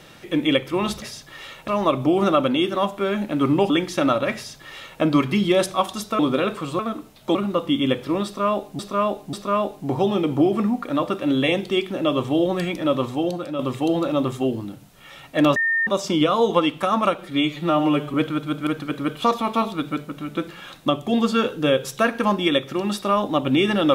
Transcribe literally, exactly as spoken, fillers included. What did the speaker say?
Een elektronisch al naar boven en naar beneden afbuigen en door nog links en naar rechts. En door die juist af te stellen, we er eigenlijk voor zorgen, zorgen dat die elektronenstraal straal, straal begon in de bovenhoek en altijd een lijn tekenen en naar de volgende ging en naar de volgende en naar de volgende en naar de volgende. En als dat signaal van die camera kreeg, namelijk wit, wit, wit, wit, wit, wit, zwart, zwart, zwart, wit, wit, wit, wit, wit, dan konden ze de sterkte van die elektronenstraal naar beneden en naar